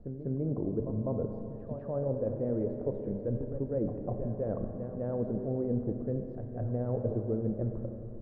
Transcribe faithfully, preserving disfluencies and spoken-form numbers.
to mingle with the mummers, to try on their various costumes and to parade up and down, now as an Oriental prince and now as a Roman emperor.